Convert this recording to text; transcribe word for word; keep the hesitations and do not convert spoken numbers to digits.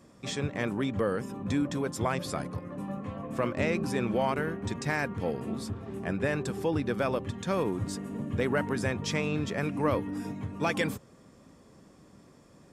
and rebirth due to its life cycle. From eggs in water to tadpoles, and then to fully developed toads, they represent change and growth. Like in